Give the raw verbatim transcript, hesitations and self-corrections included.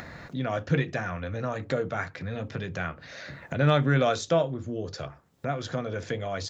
you know, I put it down and then I go back and then I put it down. And then I realized start with water. That was kind of the thing I